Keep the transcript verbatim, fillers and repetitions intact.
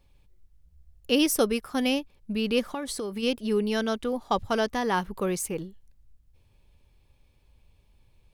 এই ছবিখনে বিদেশৰ ছ'ভিয়েট ইউনিয়নতো সফলতা লাভ কৰিছিল।